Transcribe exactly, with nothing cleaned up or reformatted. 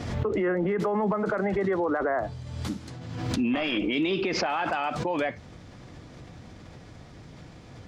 तो ये दोनों बंद करने के लिए बोला गया है? नहीं, इन्हीं के साथ आपको